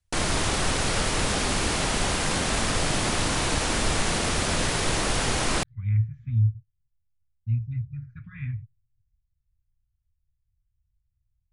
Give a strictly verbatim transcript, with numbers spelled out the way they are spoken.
Conhece sim. Tenho certeza que você conhece.